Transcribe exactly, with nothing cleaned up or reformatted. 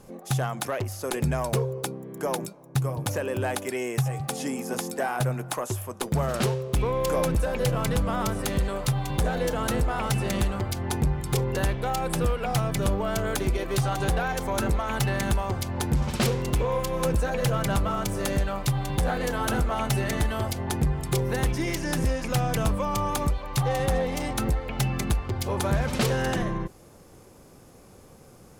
Shine bright so they know. Go, go, tell it like it is. Jesus died on the cross for the world. Go, tell it on the mountain, oh. Tell it on the mountain, oh. That God so loved the world, He gave His Son to die for the man, them, oh. Oh, tell it on the mountain, oh. Tell it on the mountain, oh. That Jesus is Lord of all, hey, over everything.